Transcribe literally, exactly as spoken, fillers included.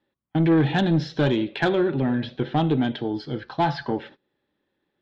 Under Henin's study, Keller learned the fundamentals of classical